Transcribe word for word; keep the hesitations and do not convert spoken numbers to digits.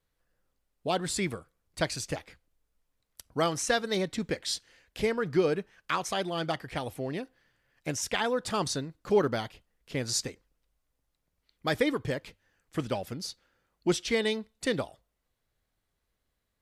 Wide receiver, Texas Tech. Round seven, they had two picks. Cameron Good, outside linebacker, California, and Skylar Thompson, quarterback, Kansas State. My favorite pick for the Dolphins was Channing Tindall.